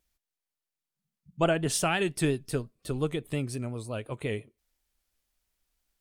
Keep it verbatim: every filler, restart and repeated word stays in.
But I decided to to to look at things, and it was like, okay,